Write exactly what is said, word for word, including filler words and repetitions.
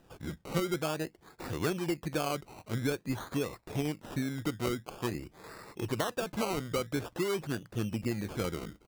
You prayed about it, surrendered it to God, and yet you still can't seem to break free. It's about that time that discouragement can begin to set in.